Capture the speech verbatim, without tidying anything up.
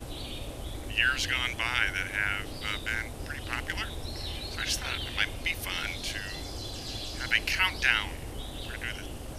years gone by that have uh, been pretty popular. So I just thought it might be fun to have a countdown. We're going to do